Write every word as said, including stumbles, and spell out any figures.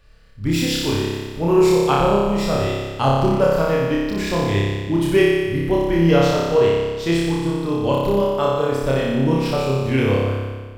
বিশেষ করে পনেরোশো আটানব্বই সালে আবদুল্লাহ খানের মৃত্যুর সঙ্গে উজবেক বিপদ পেরিয়ে আসার পরে শেষ পর্যন্ত বর্তমান আফগানিস্তানে মুঘল শাসন দৃঢ় হয়।